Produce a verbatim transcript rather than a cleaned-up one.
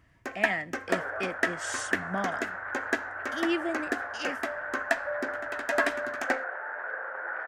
And if it is small, even if